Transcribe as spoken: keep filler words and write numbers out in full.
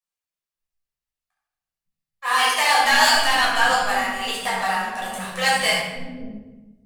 Ah, ¿está anotado, está anotado para mi lista para, para trasplante?